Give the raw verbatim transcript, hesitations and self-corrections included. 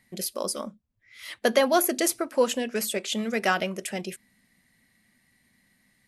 disposal. But there was a disproportionate restriction regarding the twenty